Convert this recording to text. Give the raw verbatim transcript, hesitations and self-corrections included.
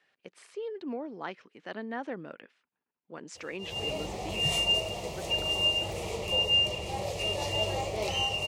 it seemed more likely that another motive, one strangely Elizabethan, was the cause.